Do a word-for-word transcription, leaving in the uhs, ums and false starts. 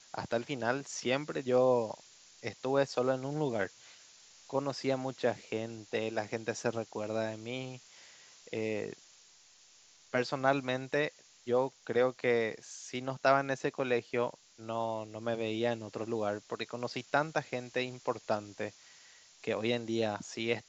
hasta el final siempre yo estuve solo en un lugar. Conocí a mucha gente, la gente se recuerda de mí. Eh, personalmente, yo creo que si no estaba en ese colegio, no, no me veía en otro lugar, porque conocí tanta gente importante que hoy en día sí es-